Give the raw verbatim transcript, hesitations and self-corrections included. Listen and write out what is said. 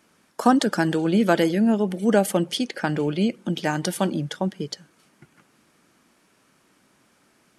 Conte Candoli war der jüngere Bruder von Pete Candoli und lernte von ihm Trompete.